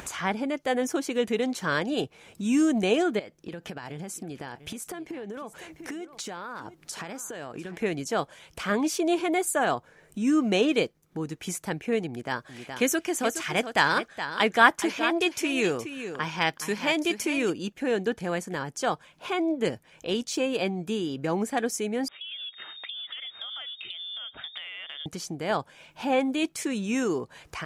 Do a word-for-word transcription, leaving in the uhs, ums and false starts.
잘 해냈다는 소식을 들은 존이 You nailed it 이렇게 말을 했습니다. 비슷한 표현으로 Good job, 잘했어요 이런 표현이죠. 당신이 해냈어요. You made it. 모두 비슷한 표현입니다. 계속해서, 계속해서 잘했다. 잘했다. I've got to I've hand it to you. to you. I have to I hand have it to, to you. 이 표현도 대화에서 나왔죠. hand, H-A-N-D 명사로 쓰이면 뜻인데요. hand it to you.